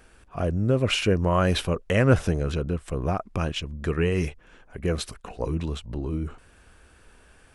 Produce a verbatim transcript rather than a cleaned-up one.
I'd never strain my eyes for anything as I did for that patch of grey against the cloudless blue.